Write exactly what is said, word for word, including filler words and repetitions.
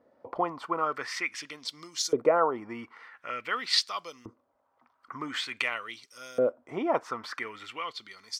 Points win over six against Musa Gary, the uh, very stubborn Musa Gary. Uh, he had some skills as well, to be honest.